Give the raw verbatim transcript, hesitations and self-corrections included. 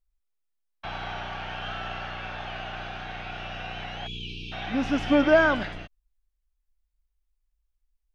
This is for them.